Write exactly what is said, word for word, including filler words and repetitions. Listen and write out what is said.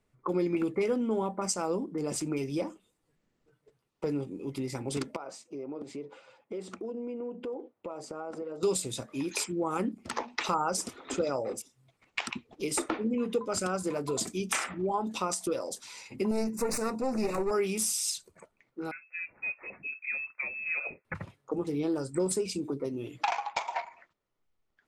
Como el minutero no ha pasado de las y media, pues nos, utilizamos el pas y debemos decir, es un minuto pasadas de las doce, o sea, it's one past twelve. Es un minuto pasadas de las dos, it's one past twelve. And then, for example, the hour is, ¿cómo serían las doce y cincuenta y nueve?